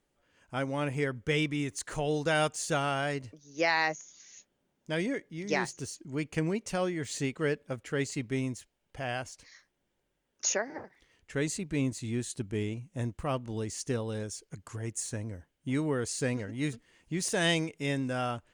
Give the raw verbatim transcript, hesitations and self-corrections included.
I want to hear "Baby, It's Cold Outside." Yes. Now you're you yes. used to. We can we tell your secret of Tracy Bean's past? Sure. Tracy Bean's used to be, and probably still is, a great singer. You were a singer. you you sang in uh,